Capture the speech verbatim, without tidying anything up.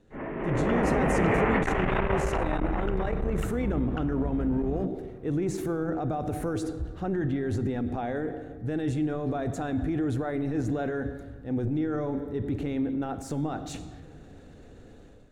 The Jews had some pretty tremendous and unlikely freedom under Roman rule, at least for about the first hundred years of the empire. Then, as you know, by the time Peter was writing his letter, and with Nero, it became not so much.